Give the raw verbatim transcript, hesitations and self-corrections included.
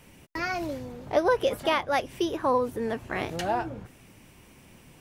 Mommy. Oh look, it's got like feet holes in the front. Yeah.